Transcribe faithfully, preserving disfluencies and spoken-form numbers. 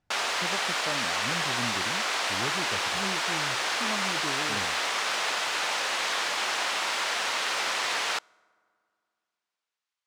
회복했던 많은 부분들이 이어질 것이다. 수만 해도 네.